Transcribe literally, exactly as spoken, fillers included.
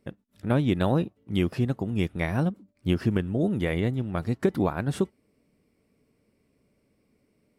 nói gì nói, nhiều khi nó cũng nghiệt ngã lắm. Nhiều khi mình muốn vậy nhưng mà cái kết quả nó xuất